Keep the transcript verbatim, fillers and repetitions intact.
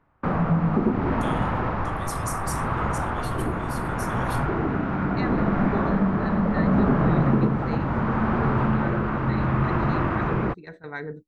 Então, talvez faça você analisar bastante com isso. O que você acha? É muito bom. Na verdade, eu pensei em continuar também aqui, caso eu consiga essa vaga do